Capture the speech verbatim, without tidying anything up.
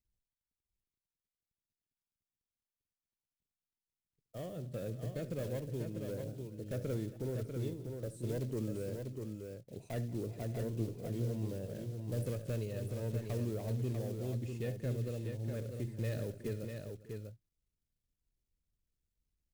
اه انت الدكاترة برضو الدكاترة بيكونوا رخمين، بس برضو ال- برضو ال- الحاج والحاجة برضو بيبقى ليهم آه، نظرة تانية، يعني هو بيحاولوا يعدوا الموضوع بالشياكة بدل ما هم يبقى فيه خناقة أو كده.